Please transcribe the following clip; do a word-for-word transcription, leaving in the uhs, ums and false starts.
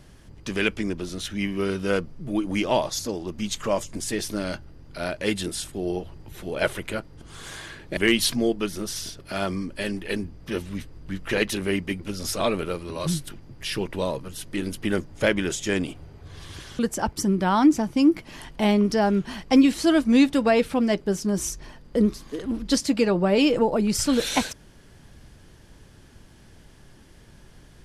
developing the business, we were the we, we are still the Beechcraft and Cessna uh, agents for for Africa. A very small business, um, and and we've we've created a very big business out of it over the last mm. short while. But it's been it's been a fabulous journey. It's ups and downs, I think, and um, and you've sort of moved away from that business, and just to get away, or are you still at